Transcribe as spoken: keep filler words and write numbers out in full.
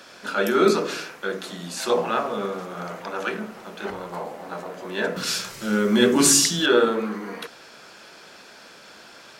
Crayeuse euh, qui sort là euh, en avril, peut-être en avant-première, euh, mais aussi euh,